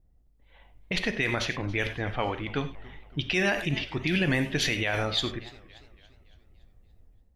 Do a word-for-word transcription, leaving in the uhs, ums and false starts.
Este tema se convierte en favorito y queda indiscutiblemente sellada su victoria.